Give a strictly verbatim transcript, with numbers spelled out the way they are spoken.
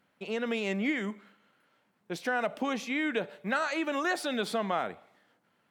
The enemy in you is trying to push you to not even listen to somebody.